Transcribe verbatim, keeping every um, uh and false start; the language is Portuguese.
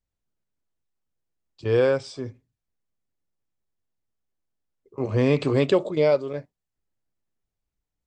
Jesse, o Henk, o Henk é o cunhado, né?